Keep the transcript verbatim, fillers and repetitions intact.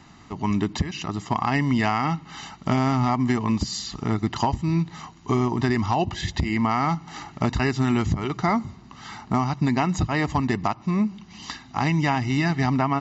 Runde Tisch. Also vor einem Jahr äh, haben wir uns äh, getroffen äh, unter dem Hauptthema äh, traditionelle Völker. Wir hatten eine ganze Reihe von Debatten. Ein Jahr her, wir haben damals